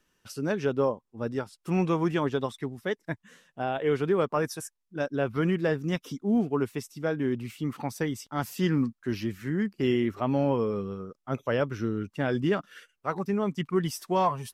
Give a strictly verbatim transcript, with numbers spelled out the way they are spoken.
personnel, j'adore, on va dire, tout le monde doit vous dire, j'adore ce que vous faites. Euh, et aujourd'hui, on va parler de ce, la, la venue de l'avenir qui ouvre le festival de, du film français ici. Un film que j'ai vu qui est vraiment euh, incroyable, je tiens à le dire. Racontez-nous un petit peu l'histoire juste